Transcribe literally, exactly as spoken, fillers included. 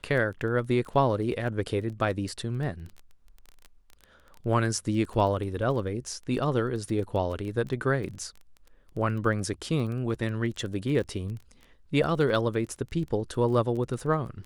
character of the equality advocated by these two men. One is the equality that elevates, the other is the equality that degrades. One brings a king within reach of the guillotine, the other elevates the people to a level with the throne.